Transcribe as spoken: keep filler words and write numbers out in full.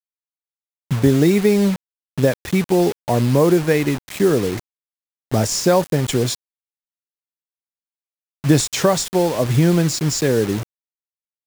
believing that people are motivated purely by self-interest, distrustful of human sincerity,